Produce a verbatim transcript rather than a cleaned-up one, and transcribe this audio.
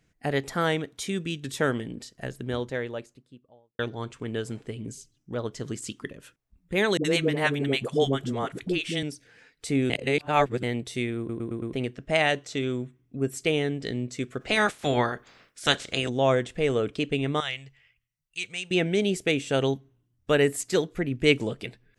at a time to be determined, as the military likes to keep all their launch windows and things relatively secretive. Apparently, they've been having to make a whole bunch of modifications to and to thing at the pad to withstand and to prepare for such a large payload, keeping in mind it may be a mini space shuttle, but it's still pretty big looking.